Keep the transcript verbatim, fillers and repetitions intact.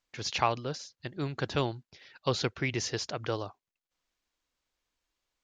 was childless, and Umm Kulthum also predeceased Abdullah.